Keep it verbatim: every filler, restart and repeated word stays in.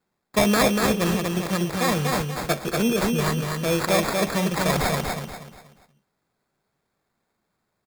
They might even have become friends, but the Englishman stayed off the conversation.